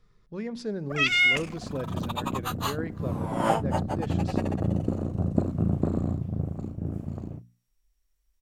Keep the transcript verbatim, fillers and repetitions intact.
Williamson and Lease load the sledges and are getting very clever and expeditious.